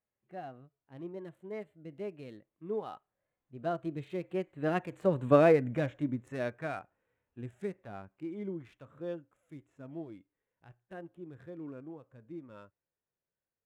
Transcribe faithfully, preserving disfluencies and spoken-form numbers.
עכשיו אני מנפנף בדגל, נוע. דיברתי בשקט ורק את סוף דבריי הדגשתי בצעקה. לפתע כאילו השתחרר קפיץ סמוי. הטנקים החלו לנוע קדימה